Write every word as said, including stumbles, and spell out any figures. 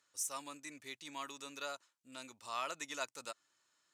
ಹೊಸ ಮಂದಿನ್ ಭೇಟಿ ಮಾಡುದಂದ್ರ ನಂಗ್ ಭಾಳ ದಿಗಿಲಾಗ್ತದ.